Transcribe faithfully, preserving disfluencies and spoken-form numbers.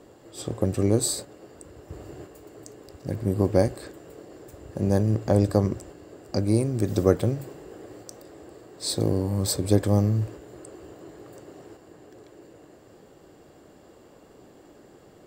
So Control S, let me go back, and then I will come again with the button. So subject one,